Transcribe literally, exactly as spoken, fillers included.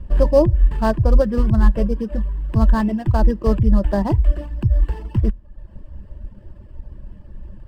तो को खासतौर पर जरूर बना के देखिए, क्योंकि वह खाने में काफ़ी प्रोटीन होता है।